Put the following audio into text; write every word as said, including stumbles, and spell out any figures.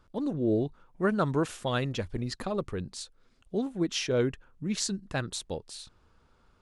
On the wall were a number of fine Japanese colour prints, all of which showed recent damp spots.